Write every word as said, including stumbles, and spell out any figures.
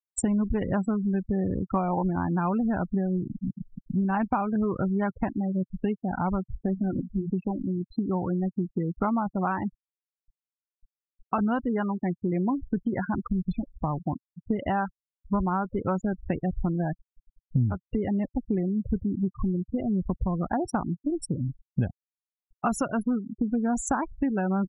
Så nu bliver jeg så lidt, øh, går jeg over min egen navle her og bliver min egen faglighed. Altså jeg kan med at jeg jeg arbejder på professionel kommunikation i ti år, inden jeg gik uh, Scrum Master vejen. Og noget af det, jeg nogle gange glemmer, fordi jeg har en kommunikationsbaggrund, det er, hvor meget det også er et fag af håndværk. Mm. Og det er nemt at glemme, fordi vi kommunikerer jo for pokker alle sammen hele tiden. Ja. Og så, altså, du fik også sagt et eller andet